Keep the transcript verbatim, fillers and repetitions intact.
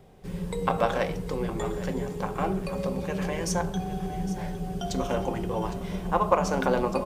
Apakah itu memang kenyataan atau mungkin rekayasa? Coba kalian komen di bawah. Apa perasaan kalian nonton